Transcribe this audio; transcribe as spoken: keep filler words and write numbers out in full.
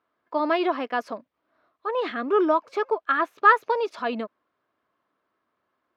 कमाइरहेका छौँ अनि हाम्रो लक्ष्यको आसपास पनि छैनौँ।